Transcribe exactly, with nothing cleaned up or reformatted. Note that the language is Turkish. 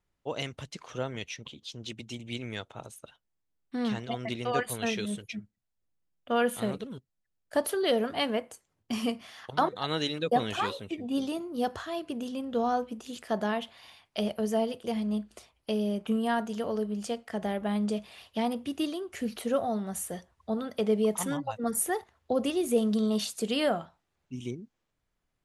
O empati kuramıyor çünkü ikinci bir dil bilmiyor fazla. Hı, Kendi onun evet dilinde doğru konuşuyorsun söylüyorsun. çünkü. Doğru Anladın söylüyorsun. mı? Katılıyorum, evet. Ama Onun ana dilinde yapay konuşuyorsun bir çünkü. dilin, yapay bir dilin doğal bir dil kadar e, özellikle hani e, dünya dili olabilecek kadar bence yani bir dilin kültürü olması, onun Ama edebiyatının bak olması o dili zenginleştiriyor. dilin